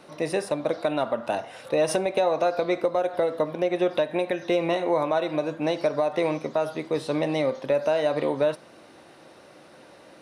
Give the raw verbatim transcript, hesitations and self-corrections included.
से संपर्क करना पड़ता है। तो ऐसे में क्या होता है, कभी कभार कंपनी की जो टेक्निकल टीम है वो हमारी मदद नहीं कर पाती, उनके पास भी कोई समय नहीं होता रहता है या फिर वो व्यस्त